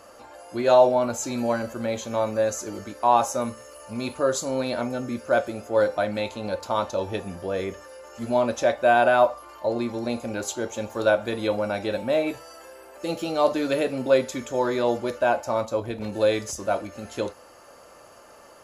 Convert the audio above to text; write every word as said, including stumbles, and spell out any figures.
We all want to see more information on this. It would be awesome. Me personally, I'm going to be prepping for it by making a Tonto hidden blade. If you want to check that out, I'll leave a link in the description for that video when I get it made. Thinking I'll do the hidden blade tutorial with that Tonto hidden blade so that we can kill